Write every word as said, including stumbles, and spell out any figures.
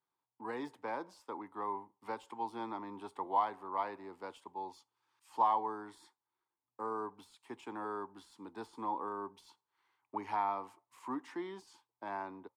raised beds that we grow vegetables in. I mean, just a wide variety of vegetables, flowers, herbs, kitchen herbs, medicinal herbs. We have fruit trees and